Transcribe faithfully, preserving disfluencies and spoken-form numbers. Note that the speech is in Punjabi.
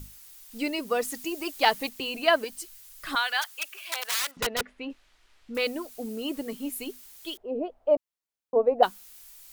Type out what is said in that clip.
ਯੂਨੀਵਰਸਿਟੀ ਦੇ ਕੈਫੇਟੇਰੀਆ ਵਿੱਚ ਖਾਣਾ ਇੱਕ ਹੈਰਾਨਜਨਕ ਸੀ। ਮੈਨੂੰ ਉਮੀਦ ਨਹੀਂ ਸੀ ਕੀ ਇਹ ਇੰਨਾ ਹੋਵੇਗਾ।